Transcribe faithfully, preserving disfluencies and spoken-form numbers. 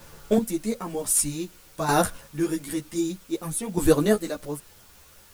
ont été amorcés par le regretté et ancien gouverneur de la province